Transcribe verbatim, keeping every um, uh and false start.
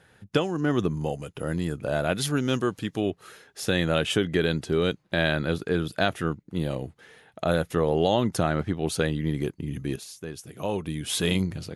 don't remember the moment or any of that. I just remember people saying that I should get into it, and it was, it was after you know, after a long time of people saying you need to get, you need to be. A, they just think, oh, do you sing? I was like,